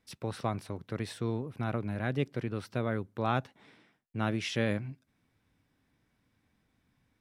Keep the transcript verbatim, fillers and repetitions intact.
poslancov, ktorí sú v Národnej rade, ktorí dostávajú plat navyše